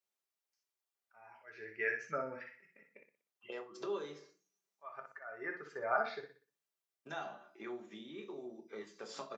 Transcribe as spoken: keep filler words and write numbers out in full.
Ah, Roger Guedes não. É os dois. O Arrascaeta, você acha? Não, eu vi o. Tá só,